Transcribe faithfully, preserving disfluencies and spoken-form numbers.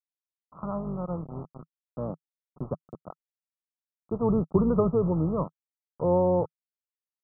하나님 나라의 유익은 네, 되지 않겠다. 그래서 우리 고린도 전서에 보면요, 어,